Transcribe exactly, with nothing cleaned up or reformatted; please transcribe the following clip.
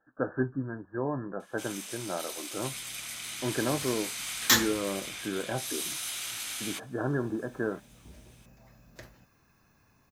Das sind Dimensionen, da fällt dann die Kinnlade runter. Und genauso für, für Erdbeben. Wir haben hier um die Ecke